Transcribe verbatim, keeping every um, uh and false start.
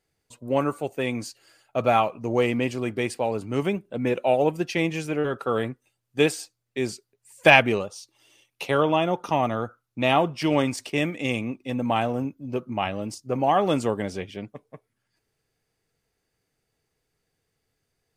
wonderful things about the way Major League Baseball is moving amid all of the changes that are occurring. This is fabulous. Caroline O'Connor now joins Kim Ng in the Marlins, the Marlins, the Marlins organization.